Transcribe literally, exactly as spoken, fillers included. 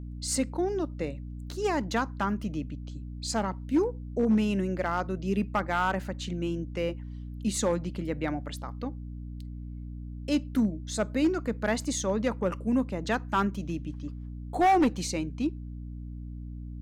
Secondo te, chi ha già tanti debiti sarà più o meno in grado di ripagare facilmente i soldi che gli abbiamo prestato? E tu, sapendo che presti soldi a qualcuno che ha già tanti debiti, come ti senti?